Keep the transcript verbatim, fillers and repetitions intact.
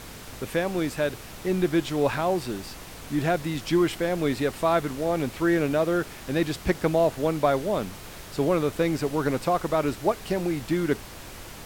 The families had individual houses. You'd have these Jewish families, you have five in one and three in another, and they just pick them off one by one. So one of the things that we're going to talk about is what can we do to